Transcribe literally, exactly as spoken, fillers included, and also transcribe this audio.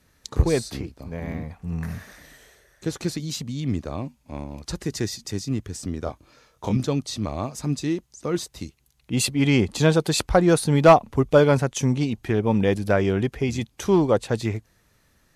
쿠에티. 네. 음. 계속해서 이십이위입니다. 어, 차트에 재, 재진입했습니다. 검정치마 삼 집 Thirsty. 이십일위 지난 차트 십팔위였습니다. 볼빨간 사춘기 이피 앨범 레드 다이어리 페이지 이가 차지했